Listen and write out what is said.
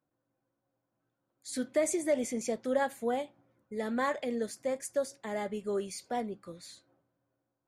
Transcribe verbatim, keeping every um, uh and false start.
Su tesis de licenciatura fue "La mar en los textos arábigo-hispánicos".